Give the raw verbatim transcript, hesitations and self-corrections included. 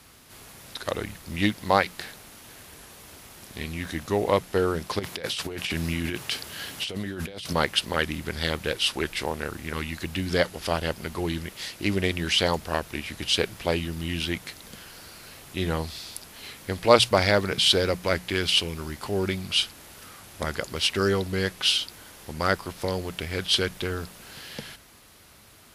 Got a mute mic. And you could go up there and click that switch and mute it. Some of your desk mics might even have that switch on there. You know, you could do that without having to go even even in your sound properties. You could sit and play your music. You know, and plus by having it set up like this on the recordings, I got my stereo mix, my microphone with the headset there.